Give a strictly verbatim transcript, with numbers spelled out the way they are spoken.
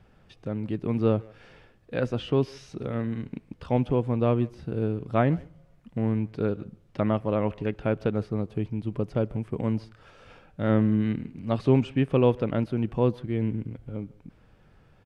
Dann geht unser erster Schuss, ähm, Traumtor von David, äh, rein und äh, danach war dann auch direkt Halbzeit. Das ist natürlich ein super Zeitpunkt für uns. Ähm, nach so einem Spielverlauf dann eins zu in die Pause zu gehen, äh,